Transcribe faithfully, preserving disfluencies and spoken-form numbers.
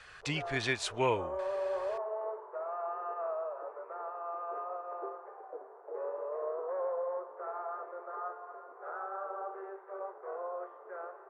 Deep is its woe.